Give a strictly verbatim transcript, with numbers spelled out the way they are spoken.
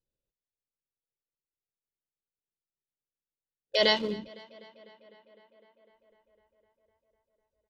يا لهوي!